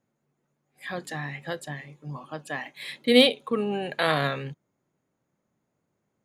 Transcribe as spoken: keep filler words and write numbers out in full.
เข้าใจ ๆ คุณหมวกเข้าใจ ทีนี้คุณ อ่า